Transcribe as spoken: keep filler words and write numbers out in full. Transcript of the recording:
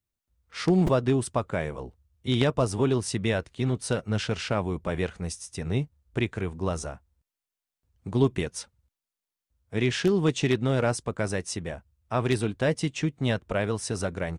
Шум воды успокаивал, и я позволил себе откинуться на шершавую поверхность стены, прикрыв глаза. Глупец. Решил в очередной раз показать себя, а в результате чуть не отправился за грань